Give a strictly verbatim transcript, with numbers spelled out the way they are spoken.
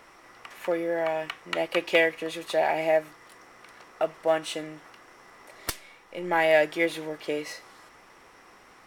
for your uh, N E C A characters, which I have a bunch in in my uh, Gears of War case.